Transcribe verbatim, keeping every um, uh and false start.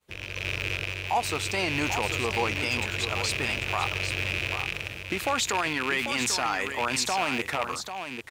Also, stay in neutral to avoid dangers of a spinning prop. Before storing your rig inside or installing the cover,